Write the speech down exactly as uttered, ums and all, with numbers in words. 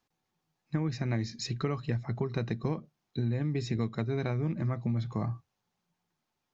Neu izan naiz Psikologia fakultateko lehenbiziko katedradun emakumezkoa.